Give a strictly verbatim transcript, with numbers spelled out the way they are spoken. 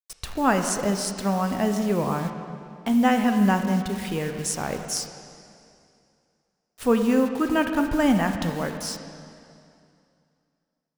twice as strong as you are, and I have nothing to fear besides. For you could not complain afterwards.